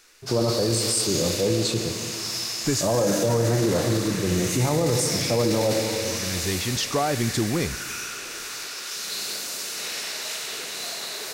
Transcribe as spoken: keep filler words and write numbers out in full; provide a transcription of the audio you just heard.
وانا في عز الصيف او في عز الشتاء. اه الجو هناك بيبقى حلو جدا، يعني في هوا بس مش هوا اللي هو organization striving to win.